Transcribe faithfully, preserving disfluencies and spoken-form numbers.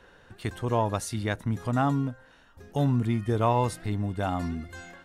که تو را وصیت می کنم، عمری دراز پیمودم